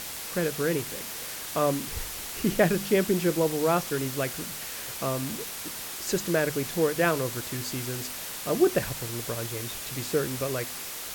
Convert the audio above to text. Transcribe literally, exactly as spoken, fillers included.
credit for anything. Um, he had a championship level roster, and he's like um, systematically tore it down over two seasons uh, with the help of LeBron James, to be certain. But like